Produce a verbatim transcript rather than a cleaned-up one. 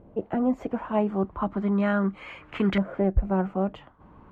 Ni angen sicrhau fod popeth yn iawn cyn dechrau'r cyfarfod.